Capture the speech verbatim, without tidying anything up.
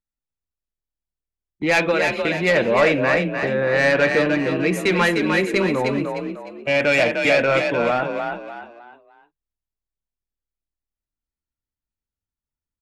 E E agora, cheio agora, de cheio de herói, herói, né? né? É, herói que eu, Era que eu eu nem sei nem mais, sei nem mais, sei o nem sei o nome. nome. É herói aqui, Herói aqui, herói herói acolá. acolá.